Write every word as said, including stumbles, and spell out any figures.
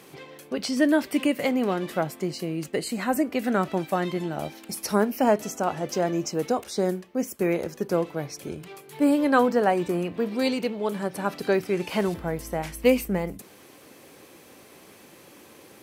which is enough to give anyone trust issues, but she hasn't given up on finding love. It's time for her to start her journey to adoption with Spirit of the Dog Rescue. Being an older lady, we really didn't want her to have to go through the kennel process. This meant